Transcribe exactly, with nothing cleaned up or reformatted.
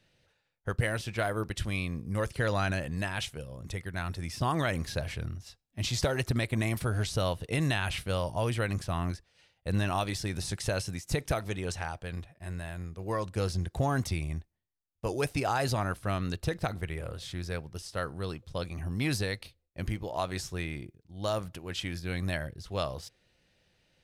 Her parents would drive her between North Carolina and Nashville and take her down to these songwriting sessions. And she started to make a name for herself in Nashville, always writing songs. And then obviously the success of these TikTok videos happened, and then the world goes into quarantine. But with the eyes on her from the TikTok videos, she was able to start really plugging her music, and people obviously loved what she was doing there as well.